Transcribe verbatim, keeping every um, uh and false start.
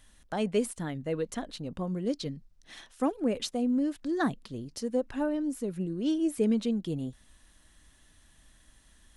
By this time they were touching upon religion, from which they moved lightly to the poems of Louise Imogen Guiney.